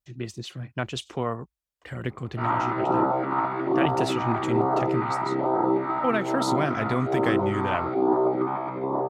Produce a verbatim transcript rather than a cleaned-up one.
business, right? Not just poor theoretical technology, but like that intersection between tech and business. When I first went, I don't think I knew that